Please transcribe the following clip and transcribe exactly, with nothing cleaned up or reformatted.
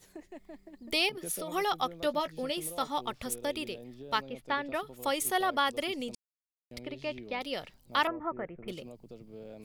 ଦେବ୍ ଷୋହଳ ଅକ୍ଟୋବର ଉଣେଇଶଶହ ଅଠସ୍ତରିରେ ପାକିସ୍ତାନର ଫୈସଲାବାଦରେ ନିଜ କ୍ରିକେଟ୍ କ୍ୟାରିୟର ଆରମ୍ଭ କରିଥିଲେ ।